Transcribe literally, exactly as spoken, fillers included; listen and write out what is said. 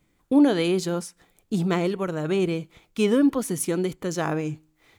Uno de ellos, Ismael Bordavere, quedó en posesión de esta llave.